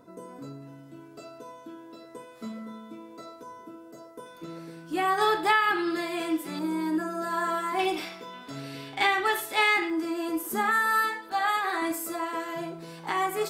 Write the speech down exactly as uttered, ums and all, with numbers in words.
Yellow diamonds in the light, and we're standing side by side as you